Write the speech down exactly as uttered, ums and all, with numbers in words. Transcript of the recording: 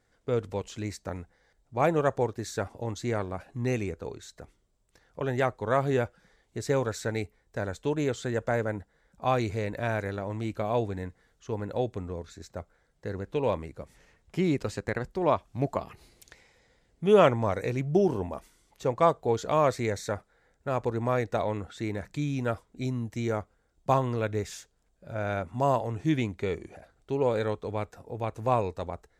Birdwatch-listan vainoraportissa on sijalla neljätoista. Olen Jaakko Rahja ja seurassani täällä studiossa ja päivän aiheen äärellä on Miika Auvinen Suomen Open Doorsista. Tervetuloa Miika. Kiitos ja tervetuloa mukaan. Myanmar eli Burma. Se on Kaakkois-Aasiassa. Naapurimaita on siinä Kiina, Intia, Bangladesh. Ää, maa on hyvin köyhä. Tuloerot ovat, ovat valtavat.